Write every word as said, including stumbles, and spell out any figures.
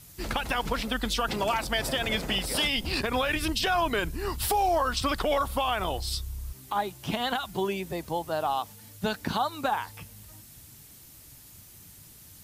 Cut down, pushing through construction. The last man standing is B C. And ladies and gentlemen, Forge to the quarterfinals. I cannot believe they pulled that off. The comeback